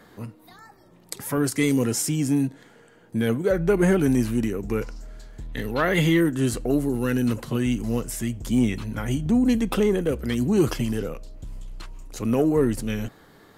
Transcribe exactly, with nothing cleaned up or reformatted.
First game of the season. Now we got a double header in this video, but and right here just overrunning the plate once again. Now he do need to clean it up, and he will clean it up. So no worries, man.